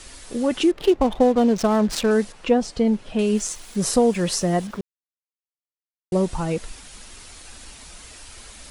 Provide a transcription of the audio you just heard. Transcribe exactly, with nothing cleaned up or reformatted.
"Would you keep a hold on his arm, sir, just in case?" the soldier said, blowpipe.